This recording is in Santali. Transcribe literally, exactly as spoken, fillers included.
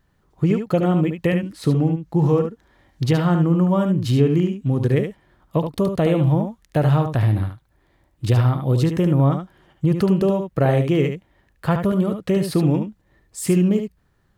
ᱦᱩᱭᱩᱜ ᱠᱟᱱᱟ ᱢᱤᱫᱴᱮᱱ ᱥᱩᱢᱩᱝ ᱠᱩᱦᱚᱨ ᱡᱟᱦᱟᱸ ᱱᱩᱱᱩᱣᱟᱱ ᱡᱤᱭᱟᱹᱞᱤ ᱢᱩᱫᱽᱨᱮ ᱚᱠᱛᱚ ᱛᱟᱭᱚᱢ ᱦᱚᱸ ᱴᱟᱨᱦᱟᱣ ᱛᱟᱦᱮᱱᱟ, ᱡᱟᱦᱟᱸ ᱚᱡᱮᱛᱮ ᱱᱚᱣᱟ ᱧᱩᱛᱩᱢ ᱫᱚ ᱯᱨᱟᱭᱜᱮ ᱠᱷᱟᱴᱚ ᱧᱚᱜ ᱛᱮ ᱥᱩᱢᱩᱝ ᱥᱤᱞᱢᱤᱠ